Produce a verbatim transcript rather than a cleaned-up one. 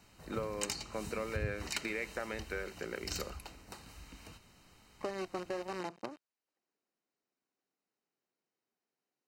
los controles directamente del televisor. ¿Con el control remoto?